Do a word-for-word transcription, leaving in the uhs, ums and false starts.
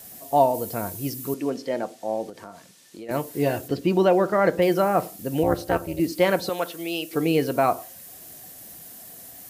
all the time. He's doing stand-up all the time, you know? Yeah. Those people that work hard, it pays off. The more stuff you do. Stand-up so much for me, for me is about